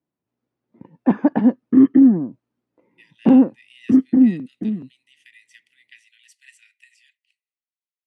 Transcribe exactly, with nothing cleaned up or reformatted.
Fíjate, y es porque noté como mi indiferencia porque casi no les prestaba atención.